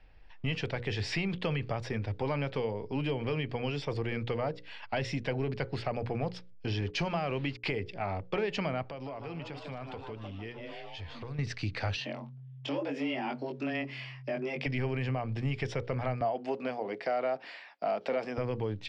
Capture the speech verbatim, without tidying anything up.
niečo také, že symptómy pacienta. Podľa mňa to ľuďom veľmi pomôže sa zorientovať, aj si tak urobiť takú samopomoc, že čo má robiť keď. A prvé, čo ma napadlo, a veľmi často nám to chodí, je, že chronický kašel. Čo vôbec nie je akútne. Ja niekedy hovorím, že mám dní, keď sa tam hrám na obvodného lekára. A teraz nedávno bol